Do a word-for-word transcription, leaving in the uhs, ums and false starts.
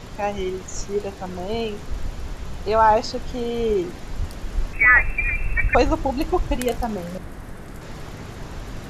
Ele tira também. Eu acho que coisa o público cria também, né?